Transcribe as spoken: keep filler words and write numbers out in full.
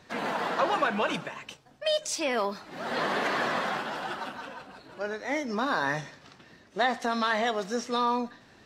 I want my money back. Me too. Well, it ain't mine. Last time I had was this long,